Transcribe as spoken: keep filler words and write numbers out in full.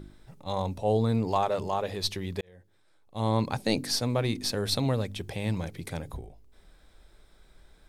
Um, Poland, a lot of lot of history there. Um, I think somebody or somewhere like Japan might be kind of cool.